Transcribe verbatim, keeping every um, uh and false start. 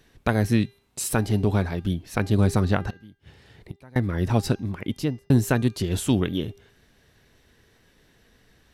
大概是三千多块台币，三千块上下台币，你大概买一套衬买一件衬衫就结束了耶。